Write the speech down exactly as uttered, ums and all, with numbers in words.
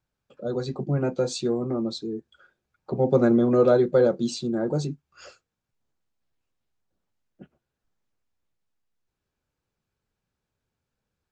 algo así como de natación o no sé, como ponerme un horario para ir a piscina, algo así.